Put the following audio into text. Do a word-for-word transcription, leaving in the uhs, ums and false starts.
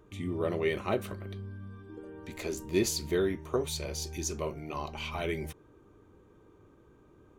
do you run away and hide from it? Because this very process is about not hiding from